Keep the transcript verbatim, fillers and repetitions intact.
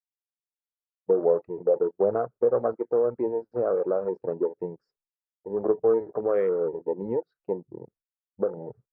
The Walking Dead es buena, pero más que todo empieces a ver la de Stranger Things. Es un grupo de, como de, de niños que, bueno,